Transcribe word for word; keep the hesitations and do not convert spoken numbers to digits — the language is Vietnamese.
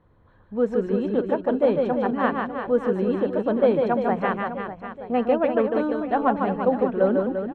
vừa xử lý được các vấn đề trong ngắn hạn, vừa xử lý được các vấn đề trong dài hạn. Ngành kế hoạch đầu tư đã hoàn thành công việc lớn